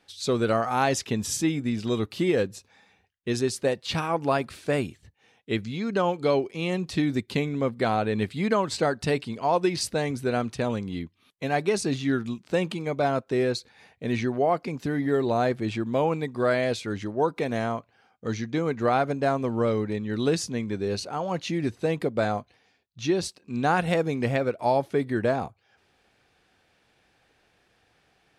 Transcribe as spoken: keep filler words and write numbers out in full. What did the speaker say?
so that our eyes can see these little kids, is it's that childlike faith. If you don't go into the kingdom of God, and if you don't start taking all these things that I'm telling you, and I guess as you're thinking about this, and as you're walking through your life, as you're mowing the grass, or as you're working out, or as you're doing driving down the road, and you're listening to this, I want you to think about just not having to have it all figured out.